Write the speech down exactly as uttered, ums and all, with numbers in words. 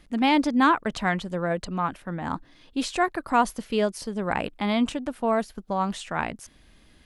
The man did not return to the road to Montfermeil. He struck across the fields to the right and entered the forest with long strides.